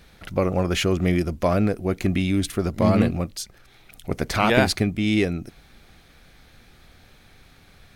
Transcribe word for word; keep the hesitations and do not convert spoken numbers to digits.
About it, one of the shows, maybe the bun, what can be used for the bun mm-hmm. and what's what the toppings yeah. can be, and